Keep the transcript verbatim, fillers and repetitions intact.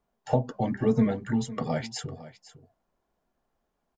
Pop- und Rhythm-and-Blues-Bereich zu.